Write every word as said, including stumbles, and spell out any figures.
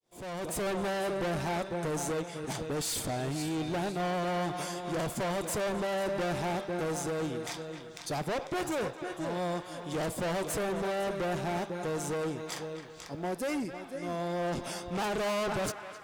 فاطمه به حق زینب اشفعی لنا یا فاطمه به حق زینب جواب بده یا فاطمه به حق زینب آماده ای مرا